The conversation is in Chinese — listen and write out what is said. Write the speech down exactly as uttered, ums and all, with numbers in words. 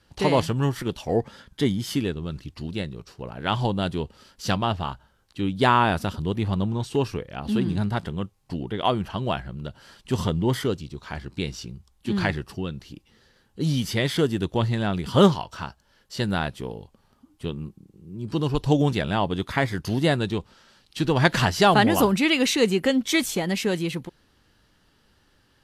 它到什么时候是个头，这一系列的问题逐渐就出来，然后呢就想办法就压呀，在很多地方能不能缩水啊？所以你看它整个主这个奥运场馆什么的，就很多设计就开始变形，就开始出问题。嗯、以前设计的光鲜亮丽很好看，现在就就你不能说偷工减料吧，就开始逐渐的就就对我还砍项目了。反正总之这个设计跟之前的设计是不。